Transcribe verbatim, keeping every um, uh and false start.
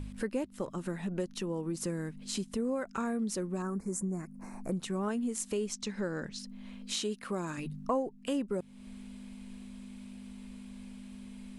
Forgetful of her habitual reserve, she threw her arms around his neck, and drawing his face to hers, she cried, "Oh, Abram!"